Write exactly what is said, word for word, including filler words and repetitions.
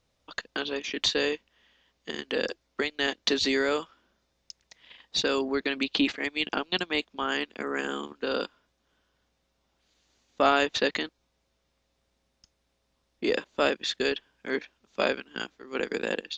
as I should say, and uh, bring that to zero. So we're going to be keyframing. I'm going to make mine around uh, five seconds. Yeah, five is good, or five and a half, or whatever that is.